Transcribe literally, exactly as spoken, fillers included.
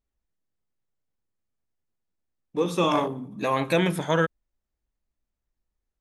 بص، هو لو هنكمل في حوار